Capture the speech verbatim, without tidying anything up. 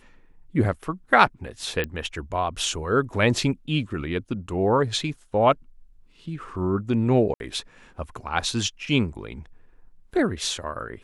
"You have forgotten it," said Mister Bob Sawyer, glancing eagerly at the door as he thought he heard the noise of glasses jingling. "Very sorry.